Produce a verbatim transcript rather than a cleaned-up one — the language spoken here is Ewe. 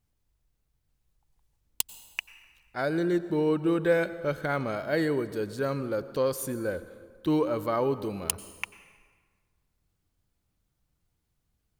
Alilikpowo ɖo ɖe xexea me eye wòdzedzem le tɔ si le to eveawo dome.